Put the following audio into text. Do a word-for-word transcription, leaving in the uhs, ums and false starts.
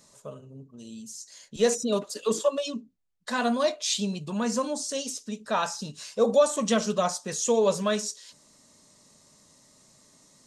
falando inglês. E assim, eu, eu sou meio. Cara, não é tímido, mas eu não sei explicar assim. Eu gosto de ajudar as pessoas, mas